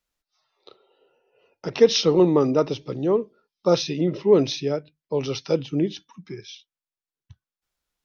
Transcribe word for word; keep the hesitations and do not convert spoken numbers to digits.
Aquest segon mandat espanyol va ser influenciat pels Estats Units propers.